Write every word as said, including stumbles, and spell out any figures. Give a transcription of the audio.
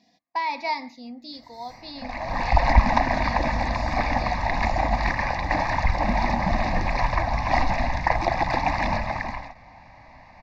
拜占庭帝国并为